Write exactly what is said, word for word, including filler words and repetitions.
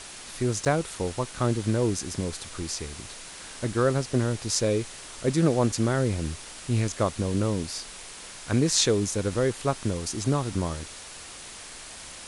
feels doubtful what kind of nose is most appreciated. A girl has been heard to say, "I do not want to marry him, he has got no nose." And this shows that a very flat nose is not admired.